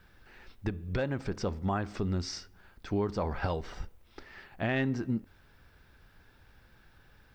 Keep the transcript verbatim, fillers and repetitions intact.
the benefits of mindfulness towards our health. And